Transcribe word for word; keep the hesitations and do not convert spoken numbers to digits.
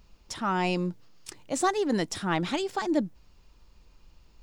time. It's not even the time. How do you find the